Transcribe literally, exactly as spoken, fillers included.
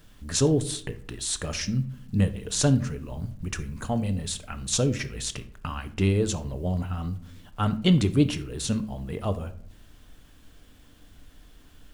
exhaustive discussion, nearly a century long, between communist and socialistic ideas on the one hand and individualism on the other.